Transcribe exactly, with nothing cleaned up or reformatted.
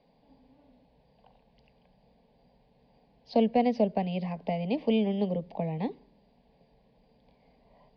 ಸ್ವಲ್ಪನೇ ಸ್ವಲ್ಪ ನೀರು ಹಾಕ್ತಾ ಇದ್ದೀನಿ. ಫುಲ್ ನುಣ್ಣಗೆ ರುಬ್ಕೊಳ್ಳೋಣ.